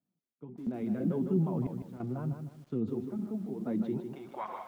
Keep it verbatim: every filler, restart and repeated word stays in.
Công ty này đang đầu tư mạo hiểm tràn lan, sử dụng các công cụ tài chính kỳ quặc